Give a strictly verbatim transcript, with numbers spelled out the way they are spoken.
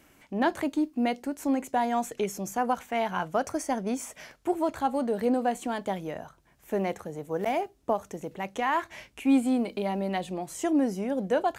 Notre équipe met toute son expérience et son savoir-faire à votre service pour vos travaux de rénovation intérieure. Fenêtres et volets, portes et placards, cuisine et aménagement sur mesure de votre